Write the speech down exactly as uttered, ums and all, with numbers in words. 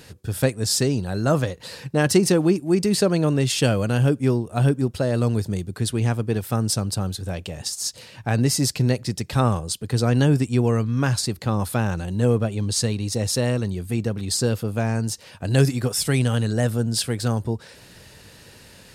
perfect the scene. I love it. Now, Tito, we, we do something on this show, and I hope you'll I hope you'll play along with me, because we have a bit of fun sometimes with our guests. And this is connected to cars, because I know that you are a massive car fan. I know about your Mercedes S L and your V W Surfer vans. I know that you've got three nine elevens, for example.